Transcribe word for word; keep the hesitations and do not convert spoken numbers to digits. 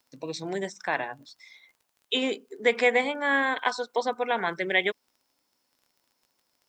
porque son muy descarados. Y de que dejen a, a su esposa por la amante, mira, yo